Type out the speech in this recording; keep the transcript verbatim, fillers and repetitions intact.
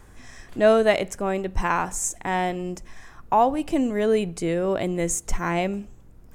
Know that it's going to pass, and all we can really do in this time